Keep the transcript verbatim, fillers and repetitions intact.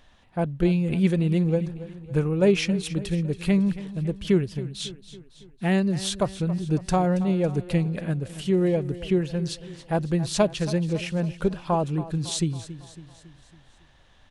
had been, even in England, the relations between the king and the Puritans, and in Scotland the tyranny of the king and the fury of the Puritans had been such as Englishmen could hardly conceive.